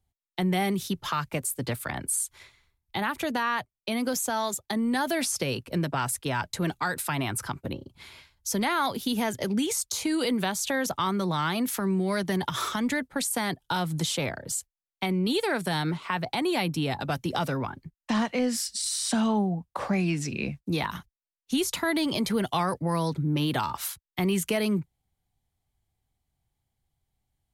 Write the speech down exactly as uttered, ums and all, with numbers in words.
And then he pockets the difference. And after that, Inigo sells another stake in the Basquiat to an art finance company. So now he has at least two investors on the line for more than one hundred percent of the shares. And neither of them have any idea about the other one. That is so crazy. Yeah. He's turning into an art world Madoff, and he's getting